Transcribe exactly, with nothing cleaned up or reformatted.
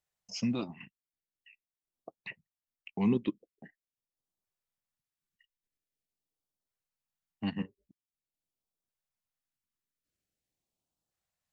Aslında onu du- Hı hı.